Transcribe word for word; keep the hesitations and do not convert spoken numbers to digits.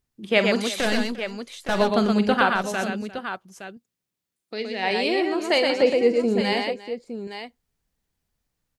Que é muito estranho. Que é muito estranho. Tá voltando muito rápido, sabe? Muito rápido, sabe? Pois é, aí eu não sei, não sei se assim, né?